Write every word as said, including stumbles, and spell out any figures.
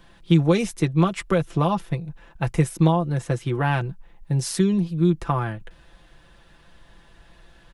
He wasted much breath laughing at his smartness as he ran, and soon he grew tired.